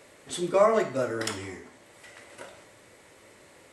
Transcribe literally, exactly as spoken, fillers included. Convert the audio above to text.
some garlic butter in here.